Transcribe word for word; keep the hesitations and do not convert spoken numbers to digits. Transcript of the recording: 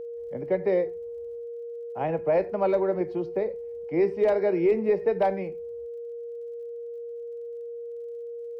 ఎందుకంటే ఆయన ప్రయత్నం వల్ల కూడా మీరు చూస్తే కేసీఆర్ గారు ఏం చేస్తే దాన్ని